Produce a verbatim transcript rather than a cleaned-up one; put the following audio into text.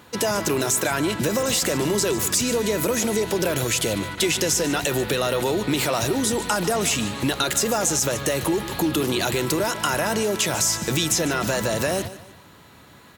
Teátru na Stráni ve Valašském muzeu v přírodě v Rožnově pod Radhoštěm. Těšte se na Evu Pilarovou, Michala Hrůzu a další. Na akci vás zve T-klub, Kulturní agentura a Rádio Čas. Více na w w w